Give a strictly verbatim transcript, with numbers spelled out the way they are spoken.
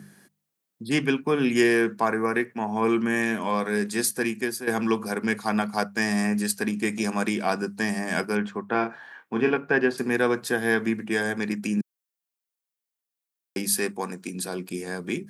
जी, बिल्कुल, ये पारिवारिक माहौल में और जिस तरीके से हम लोग घर में खाना खाते हैं, जिस तरीके की हमारी आदतें हैं, अगर छोटा मुझे लगता है जैसे मेरा बच्चा है, अभी बिटिया है मेरी तीन ढाई से पौने तीन साल की है अभी।